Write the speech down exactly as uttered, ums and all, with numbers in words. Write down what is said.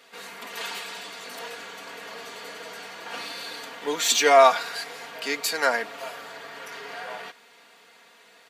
Moose Jaw gig tonight.